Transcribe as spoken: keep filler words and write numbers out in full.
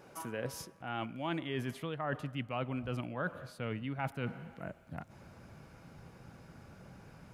to this. Um, one is it's really hard to debug when it doesn't work, so you have to. Uh,